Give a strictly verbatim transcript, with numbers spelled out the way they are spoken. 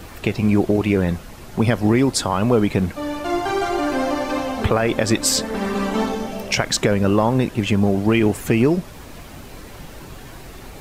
getting your audio in. We have real time where we can play as its track's going along. It gives you a more real feel.